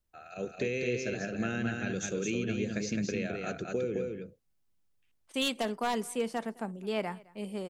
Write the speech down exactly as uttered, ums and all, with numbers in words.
a ustedes, a las hermanas, a los sobrinos, viajas siempre a, a tu pueblo. Sí, tal cual, sí, ella es re familiera, es,